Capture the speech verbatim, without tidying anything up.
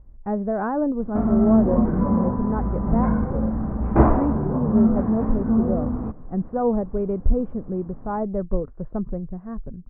As their island was underwater and they could not get back to it, the three skeezers had no place to go, and so had waited patiently beside their boat for something to happen.